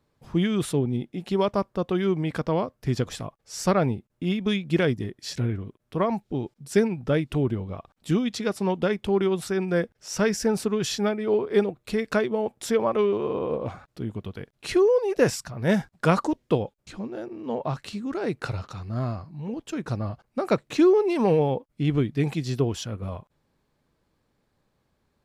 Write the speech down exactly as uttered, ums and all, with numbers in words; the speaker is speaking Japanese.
富裕層に行き渡ったという見方は定着した。さらに イーブイ 嫌いで知られるトランプ前大統領がじゅういちがつの大統領選で再選するシナリオへの警戒も強まるということで、急にですかね、ガクッと去年の秋ぐらいからかな、もうちょいかな、なんか急にも イーブイ 電気自動車が